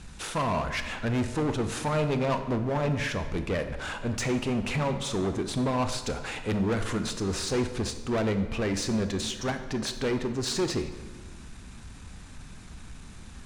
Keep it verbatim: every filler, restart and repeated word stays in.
Farge, and he thought of finding out the wine shop again and taking counsel with its master in reference to the safest dwelling place in the distracted state of the city.